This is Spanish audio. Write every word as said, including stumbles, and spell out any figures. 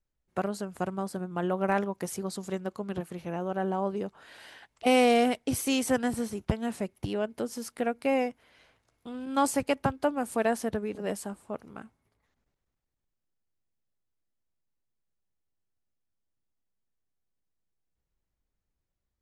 perro se enferma o se me malogra algo que sigo sufriendo con mi refrigeradora, la odio. Eh, y sí, se necesita en efectivo, entonces creo que no sé qué tanto me fuera a servir de esa forma.